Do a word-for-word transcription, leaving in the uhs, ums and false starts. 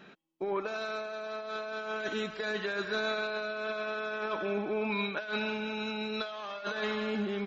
أولئك جزاؤهم أن عليهم